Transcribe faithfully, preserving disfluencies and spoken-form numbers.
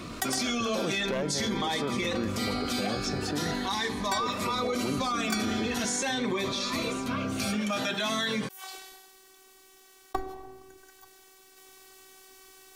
To look into my kit, I thought I would find a sandwich, but the darn